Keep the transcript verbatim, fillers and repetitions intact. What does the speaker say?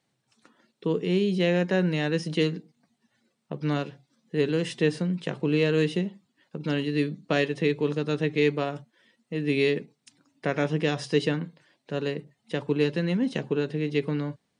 তো এই জায়গাটার নিয়ারেস্ট যে আপনার রেলওয়ে স্টেশন চাকুলিয়া রয়েছে। আপনারা যদি বাইরে থেকে কলকাতা থেকে বা এদিকে টাটা থেকে আসতে চান তাহলে চাকুলিয়াতে নেমে চাকুলিয়া থেকে যে কোনো